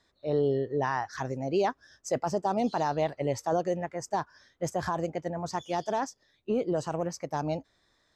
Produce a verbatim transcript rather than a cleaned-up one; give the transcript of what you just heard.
el, la jardinería, se pase también para ver el estado en el que está este jardín que tenemos aquí atrás y los árboles que también